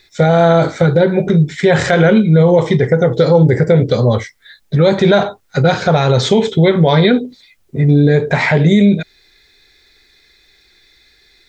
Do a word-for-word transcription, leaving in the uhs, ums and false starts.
ف... فده ممكن فيها خلل، اللي هو في دكاتره بتقرا ودكاتره ما بتقراش. دلوقتي لا، ادخل على سوفت وير معين التحاليل